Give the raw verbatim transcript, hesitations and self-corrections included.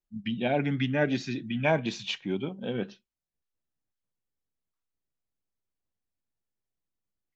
Bin- Her gün binlercesi binlercesi çıkıyordu. Evet.